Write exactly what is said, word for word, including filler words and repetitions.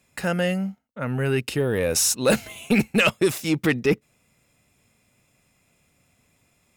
coming? I'm really curious. Let me know if you predict